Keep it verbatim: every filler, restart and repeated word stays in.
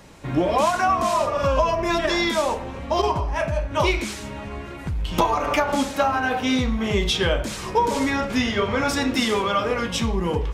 Buono! Oh mio Dio! Oh, eh, no! Chi? Chi? Porca puttana Kimmich! Oh mio Dio, me lo sentivo però, te lo giuro!